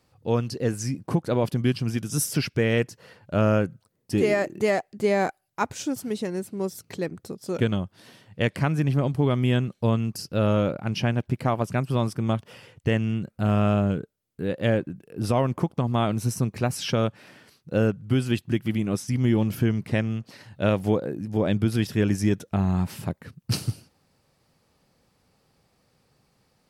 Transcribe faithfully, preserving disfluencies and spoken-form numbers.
Und er sie- guckt aber auf dem Bildschirm und sieht, es ist zu spät. Äh, der, der, der Abschussmechanismus klemmt sozusagen. Genau. Er kann sie nicht mehr umprogrammieren und äh, anscheinend hat Picard auch was ganz Besonderes gemacht, denn äh, er, Soren guckt nochmal und es ist so ein klassischer äh, Bösewichtblick, wie wir ihn aus sieben Millionen Filmen kennen, äh, wo, wo ein Bösewicht realisiert, ah, fuck.